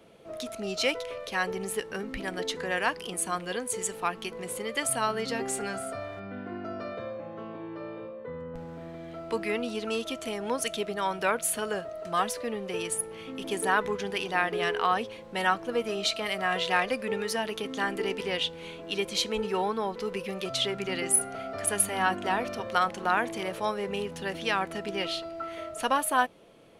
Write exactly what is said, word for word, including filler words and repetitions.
gitmeyecek, kendinizi ön plana çıkararak insanların sizi fark etmesini de sağlayacaksınız. Bugün yirmi iki Temmuz iki bin on dört Salı, Mars günündeyiz. İkizler Burcu'nda ilerleyen ay, meraklı ve değişken enerjilerle günümüzü hareketlendirebilir. İletişimin yoğun olduğu bir gün geçirebiliriz. Kısa seyahatler, toplantılar, telefon ve mail trafiği artabilir. Sabah saat